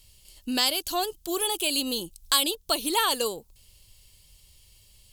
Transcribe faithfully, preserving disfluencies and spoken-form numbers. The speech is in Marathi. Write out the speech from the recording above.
मॅरेथॉन पूर्ण केली मी आणि पहिला आलो.